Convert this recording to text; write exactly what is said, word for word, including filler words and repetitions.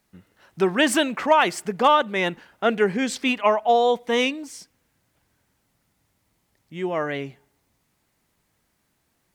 The risen Christ, the God-man, under whose feet are all things, you are a